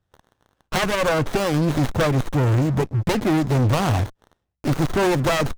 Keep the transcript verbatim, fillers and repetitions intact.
How that all changed is quite a story, but bigger than that is the story of God's